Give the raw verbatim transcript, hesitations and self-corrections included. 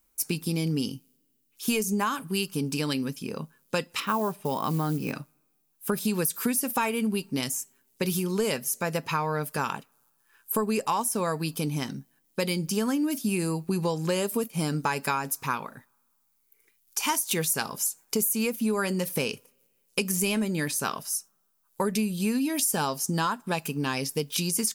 speaking in me. He is not weak in dealing with you, but powerful among you. For he was crucified in weakness, but he lives by the power of God. For we also are weak in him, but in dealing with you, we will live with him by God's power. Test yourselves to see if you are in the faith. Examine yourselves. Or do you yourselves not recognize that Jesus